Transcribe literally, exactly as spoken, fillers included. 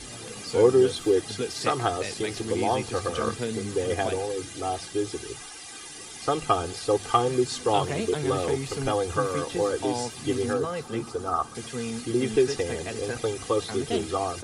So odors the, which the somehow seemed to really belong to her whom they had only last visited. Sometimes so kindly strong okay, with low, propelling her, or at least giving her sleep enough to leave his hand and cling closely to his arm.